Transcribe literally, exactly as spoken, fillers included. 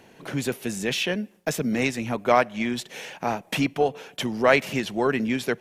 who's a physician. That's amazing how God used uh, people to write his word and use their